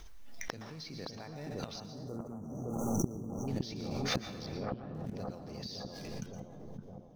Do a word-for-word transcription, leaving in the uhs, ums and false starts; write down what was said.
També s'hi destaca el sentit de la denominació religiosa de Calders.